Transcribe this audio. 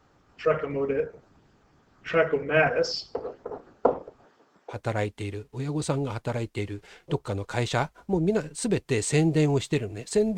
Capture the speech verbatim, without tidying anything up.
働いている親御さんが働いているどっかの会社もうみんなすべて宣伝をしてるのね。宣